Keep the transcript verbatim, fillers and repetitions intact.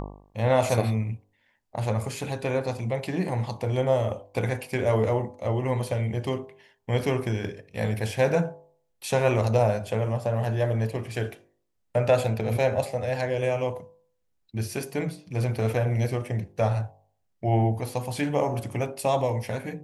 يعني أنا صح. عشان عشان اخش الحته اللي هي بتاعت البنك دي، هم حاطين لنا تراكات كتير قوي. اول اولهم مثلا نتورك. ونتورك يعني كشهاده تشغل لوحدها، تشغل مثلا واحد يعمل نتورك شركه. فانت عشان تبقى فاهم اصلا اي حاجه ليها علاقه بالسيستمز لازم تبقى فاهم النتوركينج بتاعها، وتفاصيل بقى وبروتوكولات صعبه ومش عارف ايه.